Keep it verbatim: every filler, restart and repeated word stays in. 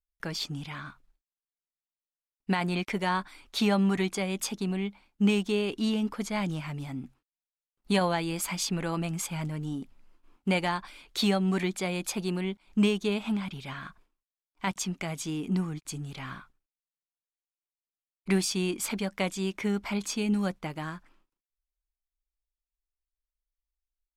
것이니라. 만일 그가 기업 물을 자의 책임을 내게 이행코자 아니하면 여호와의 사심으로 맹세하노니 내가 기업 물을 자의 책임을 내게 행하리라. 아침까지 누울지니라. 룻이 새벽까지 그 발치에 누웠다가